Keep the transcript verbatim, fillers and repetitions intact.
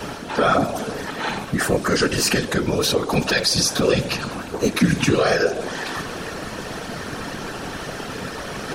Là, il faut que je dise quelques mots sur le contexte historique et culturel